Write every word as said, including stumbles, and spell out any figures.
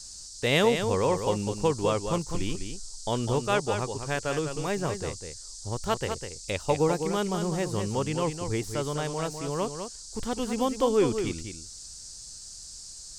তেওঁ ঘৰৰ সন্মুখৰ দুৱাৰখন খুলি অন্ধকাৰ বহা কোঠা এটালৈ সোমাই যাওঁতে হঠাতে এশগৰাকীমান মানুহে জন্মদিনৰ শুভেচ্ছা জনাই মৰা চিঞৰত কোঠাটো জীৱন্ত হৈ উঠিল।